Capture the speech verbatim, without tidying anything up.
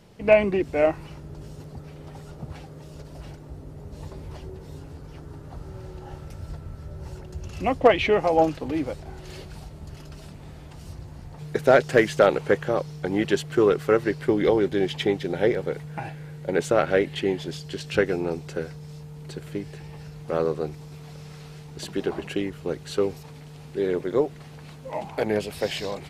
Down deep there. Not quite sure how long to leave it. If that tide's starting to pick up and you just pull it, for every pull all you're doing is changing the height of it. Aye. And it's that height change that's just triggering them to, to feed rather than the speed of retrieve, like so. There we go. Oh. And there's a fish on.